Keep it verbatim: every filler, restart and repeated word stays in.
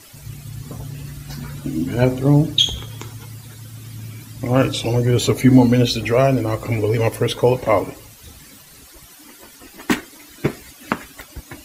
Bathroom. Alright, so I'm going to give this a few more minutes to dry, and then I'll come relieve my first coat of poly.